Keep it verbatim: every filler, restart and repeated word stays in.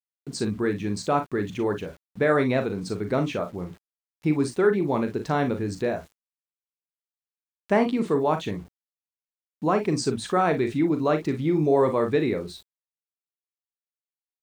Hudson Bridge in Stockbridge, Georgia, bearing evidence of a gunshot wound. He was thirty-one at the time of his death. Thank you for watching. Like and subscribe if you would like to view more of our videos.